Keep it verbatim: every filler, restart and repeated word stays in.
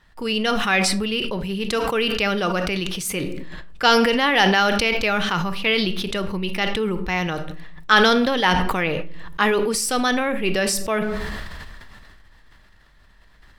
queen of Hertz বুলি অভিহিত কৰি তেওঁ লগতে লিখিছিল, কংগনা ৰানাৱটে তেওঁৰ সাহসেৰে লিখিত ভূমিকাটো ৰূপায়ণত আনন্দ লাভ কৰে আৰু উচ্চমানৰ হৃদয়স্পৰ্শী